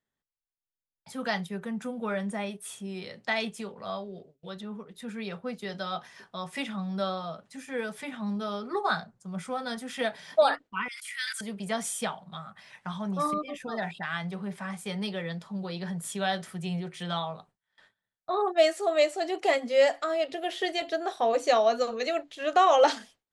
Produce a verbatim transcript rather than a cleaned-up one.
就感觉跟中国人在一起待久了，我我就会就是也会觉得，呃，非常的就是非常的乱。怎么说呢？就是因为对，华人圈子就比较小嘛，然后你随便说点啥，你就会发现那个人通过一个很奇怪的途径就知道了。哦，没错没错，就感觉，哎呀，这个世界真的好小啊，怎么就知道了？